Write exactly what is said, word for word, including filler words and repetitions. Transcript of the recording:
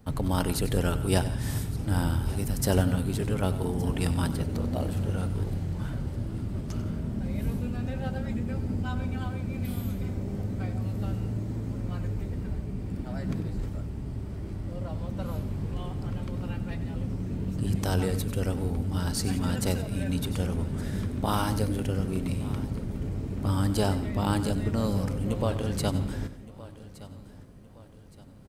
kemari saudaraku ya. Nah kita jalan lagi saudaraku, dia macet total saudaraku. Kita lihat saudaraku, masih macet ini saudaraku, panjang saudaraku, ini panjang panjang bener. Ini padahal jam